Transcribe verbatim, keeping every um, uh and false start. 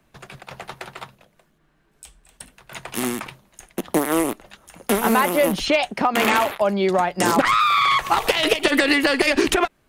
Imagine shit coming out on you right now. Okay, okay, okay, okay, okay.